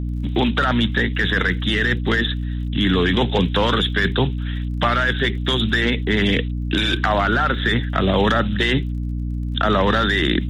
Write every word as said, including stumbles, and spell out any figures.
un trámite que se requiere, pues, y lo digo con todo respeto, para efectos de eh, avalarse a la hora de a la hora de